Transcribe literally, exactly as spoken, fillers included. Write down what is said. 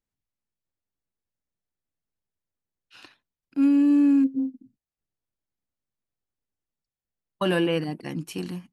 Mm, pololera acá en Chile.